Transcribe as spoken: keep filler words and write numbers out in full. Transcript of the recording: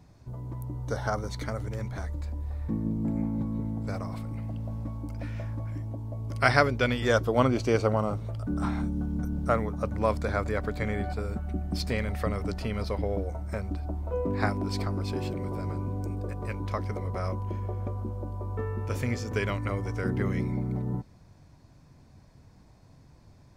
to have this kind of an impact that often. I haven't done it yet, but one of these days I want to, I'd love to have the opportunity to stand in front of the team as a whole and have this conversation with them and, and talk to them about the things that they don't know that they're doing